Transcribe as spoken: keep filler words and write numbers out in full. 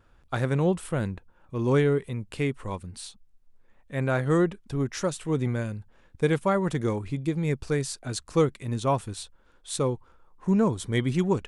I have an old friend, a lawyer in K province, and I heard through a trustworthy man that if I were to go, he'd give me a place as clerk in his office, so who knows, maybe he would.